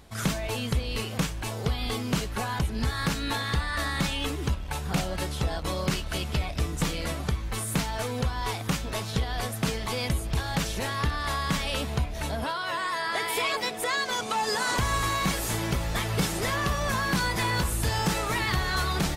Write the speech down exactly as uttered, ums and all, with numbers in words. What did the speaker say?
Crazy when you cross my mind. Oh, the trouble we could get into. So what? Let's just give this a try. Alright. Let's have the time of our lives, like there's no one else around.